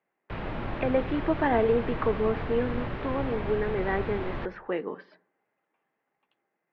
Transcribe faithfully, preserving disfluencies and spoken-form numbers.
El equipo paralímpico bosnio no obtuvo ninguna medalla en estos Juegos.